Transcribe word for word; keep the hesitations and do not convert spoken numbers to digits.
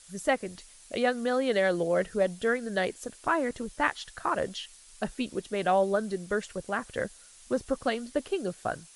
The second, a young millionaire lord who had during the night set fire to a thatched cottage, a feat which made all London burst with laughter, was proclaimed the king of fun.